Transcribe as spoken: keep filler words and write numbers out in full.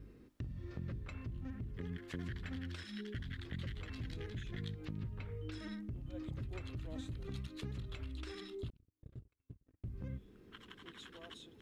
Across the big spots.